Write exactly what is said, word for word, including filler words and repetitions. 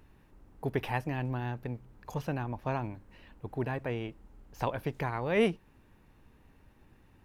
กูไปแคสงานมาเป็นโฆษณาหมักฝรั่งแล้วกูได้ไปเซาท์แอฟริกาเว้ย